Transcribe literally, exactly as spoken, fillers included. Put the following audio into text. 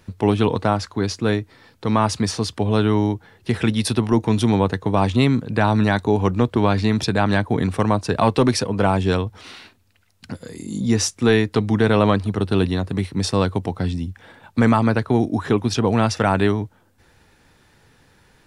položil otázku, jestli to má smysl z pohledu těch lidí, co to budou konzumovat. Jako vážně jim dám nějakou hodnotu, vážně jim předám nějakou informaci. A o to bych se odrážel, jestli to bude relevantní pro ty lidi. Na to bych myslel jako po každý. My máme takovou úchylku třeba u nás v rádiu,